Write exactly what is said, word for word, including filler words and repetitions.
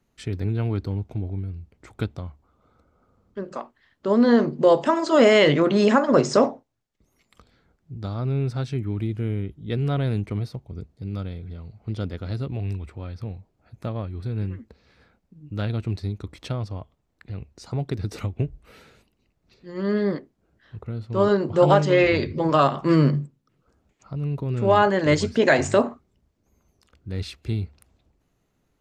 확실히 냉장고에 넣어놓고 먹으면 좋겠다. 그러니까 너는 뭐 평소에 요리하는 거 있어? 나는 사실 요리를 옛날에는 좀 했었거든. 옛날에 그냥 혼자 내가 해서 먹는 거 좋아해서 했다가 요새는 음. 나이가 좀 드니까 귀찮아서 그냥 사 먹게 되더라고. 음, 그래서 너는 너가 하는 제일 음, 뭔가 음, 하는 거는 좋아하는 뭐가 레시피가 있을까? 있어? 레시피.